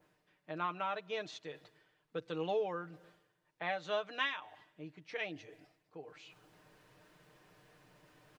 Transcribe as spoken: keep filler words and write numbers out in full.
and I'm not against it. But the Lord, as of now, He could change it, of course.